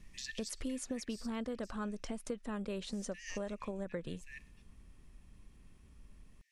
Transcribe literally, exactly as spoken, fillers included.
Its peace must be planted upon the tested foundations of political liberty.